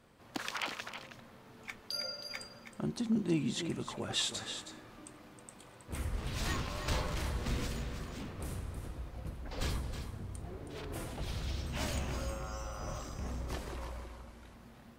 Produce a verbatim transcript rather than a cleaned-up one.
And didn't these give a quest?